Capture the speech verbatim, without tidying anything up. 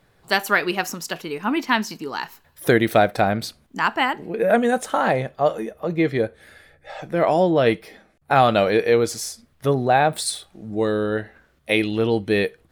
That's right. We have some stuff to do. How many times did you laugh? thirty-five times. Not bad. I mean, that's high. I'll, I'll give you. They're all like, I don't know. It, it was, the laughs were a little bit